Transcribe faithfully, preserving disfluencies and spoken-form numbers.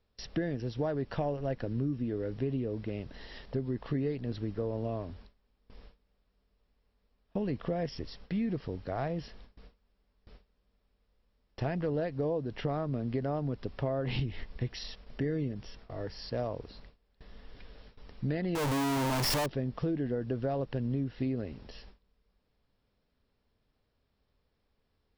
experience. That's why we call it like a movie or a video game that we're creating as we go along. Holy Christ, it's beautiful, guys. Time to let go of the trauma and get on with the party. Experience ourselves. Many of you, myself included, are developing new feelings.